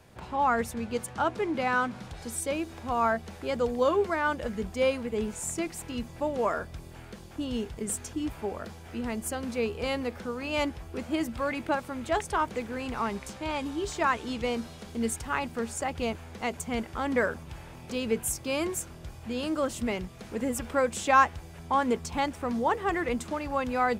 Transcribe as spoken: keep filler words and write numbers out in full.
par, so he gets up and down to save par. He had the low round of the day with a sixty-four. He is T four behind Sungjae Im, the Korean, with his birdie putt from just off the green on ten. He shot even and is tied for second at ten under. David Skins, the Englishman, with his approach shot on the tenth from one hundred twenty-one yards,